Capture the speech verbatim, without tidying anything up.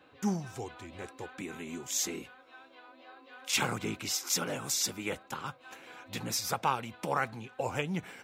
důvody netopiriusy. Čarodějky z celého světa dnes zapálí poradní oheň